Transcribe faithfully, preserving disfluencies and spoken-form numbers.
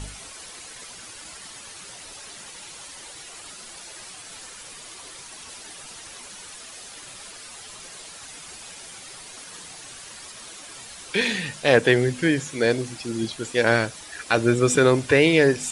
É, tem muito isso, né? No sentido de, tipo assim, ah, às vezes você não tem as